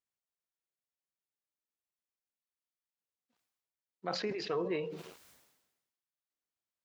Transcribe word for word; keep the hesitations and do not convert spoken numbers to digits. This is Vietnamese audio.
Bác sĩ thì xấu gì?